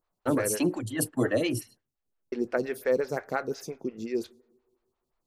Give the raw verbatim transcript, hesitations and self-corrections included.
Não, mas férias. cinco dias por dez? Ele tá de férias a cada cinco dias.